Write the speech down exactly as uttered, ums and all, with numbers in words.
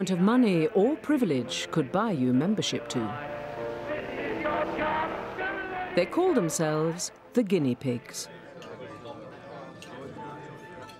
of money or privilege could buy you membership to. They call themselves the guinea pigs.